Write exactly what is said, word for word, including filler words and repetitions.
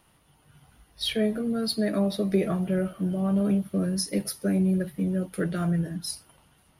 Strigomas may also be under hormonal influence, explaining the female predominance.